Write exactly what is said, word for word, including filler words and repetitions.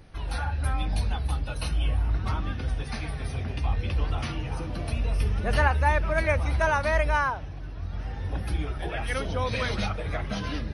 Ya se la sabe, pero le quita la verga. Quiero un show, güey.